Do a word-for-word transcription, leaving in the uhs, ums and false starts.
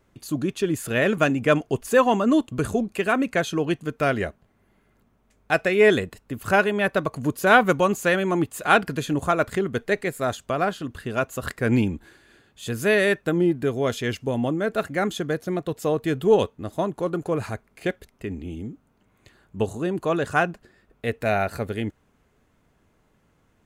ייצוגית של ישראל, ואני גם עוצר אומנות בחוג קרמיקה של אורית וטליה. אתה ילד, תבחר עם מי אתה בקבוצה, ובוא נסיים עם המצעד כדי שנוכל להתחיל בטקס ההשפלה של בחירת שחקנים. שזה תמיד אירוע שיש בו המון מתח, גם שבעצם התוצאות ידועות, נכון? קודם כל, הקפטנים בוחרים כל אחד את החברים